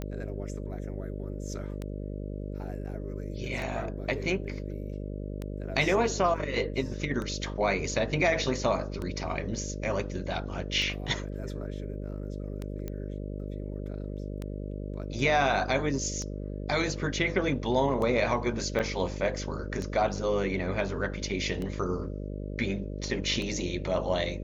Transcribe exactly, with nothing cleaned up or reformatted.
and then I watched the black and white ones. So I, I really yeah. I think I know I saw it in the theaters twice. I think I actually saw it three times. I liked it that much. Oh, that's what I should have done, is go to the theaters a few more times. But yeah, I was I was particularly blown away at how good the special effects were, because Godzilla, you know, has a reputation for being so cheesy, but like